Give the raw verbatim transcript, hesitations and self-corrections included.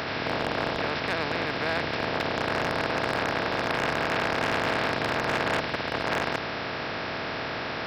was kind of leaning back.